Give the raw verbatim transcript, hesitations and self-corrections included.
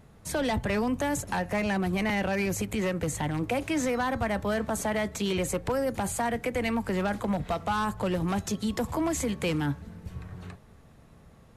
Son las preguntas acá en la mañana de Radio City, ya empezaron. ¿Qué hay que llevar para poder pasar a Chile? ¿Se puede pasar? ¿Qué tenemos que llevar como papás con los más chiquitos? ¿Cómo es el tema?